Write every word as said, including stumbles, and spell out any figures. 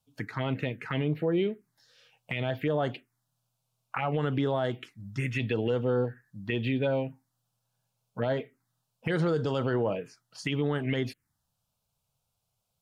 the content coming for you. And I feel like I want to be like, did you deliver? Did you though? Right? Here's where the delivery was. Steven went and made